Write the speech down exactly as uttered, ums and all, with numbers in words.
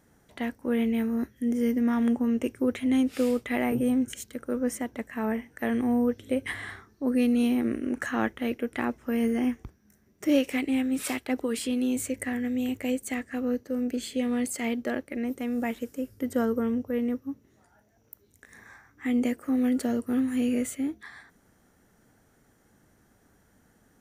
টা করে নেব। যেহেতু মাম ঘুম থেকে উঠে নাই, তো ওঠার আগে আমি চেষ্টা করবো চাটা খাওয়ার, কারণ ও উঠলে ওকে নিয়ে খাওয়াটা একটু টাফ হয়ে যায়। তো এখানে আমি চাটা বসিয়ে নিয়েছি, কারণ আমি একাই চা খাবো, তো বেশি আমার চায়ের দরকার নেই। তাই আমি বাটিতে একটু জল গরম করে নেব। আর দেখো আমার জল গরম হয়ে গেছে।